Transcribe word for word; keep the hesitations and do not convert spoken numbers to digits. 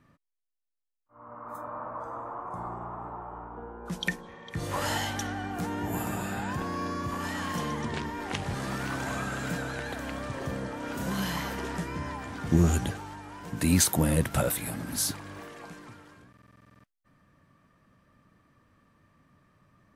Wood, D Squared Perfumes.